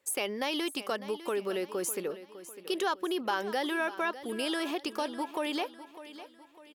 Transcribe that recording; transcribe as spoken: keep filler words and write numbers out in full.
চেন্নাইলৈ ticket book কৰিবলৈ কৈছিলোঁ কিন্তু আপুনি বাংগালোৰৰ পৰা পুনেলৈহে টিকট বুক কৰিলে